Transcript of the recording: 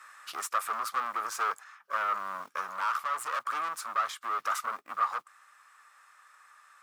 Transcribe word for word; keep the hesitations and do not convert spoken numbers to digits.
ist. Dafür muss man gewisse ähm, Nachweise erbringen, zum Beispiel, dass man überhaupt